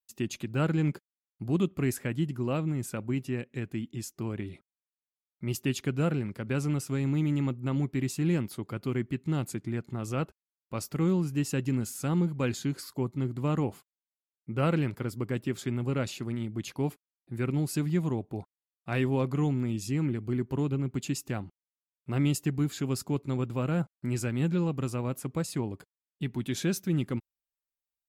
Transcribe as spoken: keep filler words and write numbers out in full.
местечке Дарлинг будут происходить главные события этой истории. Местечко Дарлинг обязано своим именем одному переселенцу, который пятнадцать лет назад построил здесь один из самых больших скотных дворов. Дарлинг, разбогатевший на выращивании бычков, вернулся в Европу, а его огромные земли были проданы по частям. На месте бывшего скотного двора не замедлил образоваться поселок, и путешественникам